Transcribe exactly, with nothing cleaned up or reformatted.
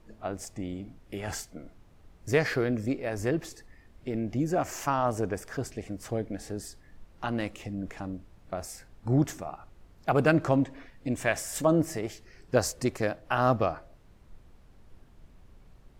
als die Ersten. Sehr schön, wie er selbst in dieser Phase des christlichen Zeugnisses anerkennen kann, was gut war. Aber dann kommt in Vers zwanzig das dicke Aber.